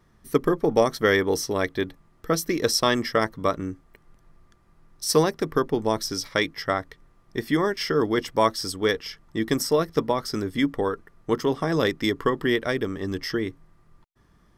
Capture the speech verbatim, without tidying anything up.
With the purple box variable selected, press the Assign Track button. Select the purple box's height track. If you aren't sure which box is which, you can select the box in the viewport, which will highlight the appropriate item in the tree.